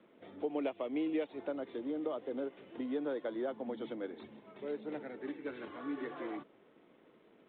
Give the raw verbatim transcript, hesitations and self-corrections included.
cómo las familias están accediendo a tener viviendas de calidad como ellos se merecen. ¿Cuáles son las características de las familias que